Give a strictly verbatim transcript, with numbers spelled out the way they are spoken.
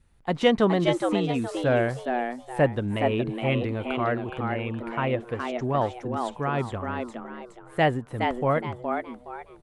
A gentleman, a gentleman to see you, sir, sir, said the maid, said the maid handing a card handing with the name Caiaphas Dwelth inscribed on it. Says it's important.